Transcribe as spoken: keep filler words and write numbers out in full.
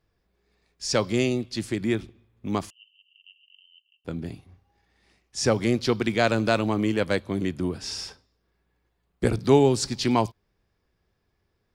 Se alguém te ferir numa também. Se alguém te obrigar a andar uma milha, vai com ele duas. Perdoa os que te maltratam.